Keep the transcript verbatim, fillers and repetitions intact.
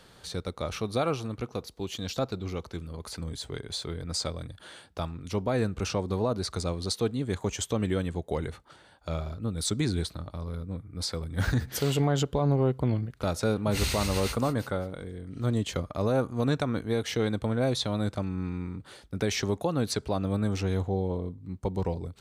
Така, що от зараз же, наприклад, Сполучені Штати дуже активно вакцинують своє, своє населення. Там Джо Байден прийшов до влади і сказав, за сто днів я хочу сто мільйонів уколів. Е, ну, не собі, звісно, але ну, населенню. Це вже майже планова економіка. Так, це майже планова економіка, ну нічого. Але вони там, якщо я не помиляюся, вони там не те, що виконують цей план, вони вже його побороли.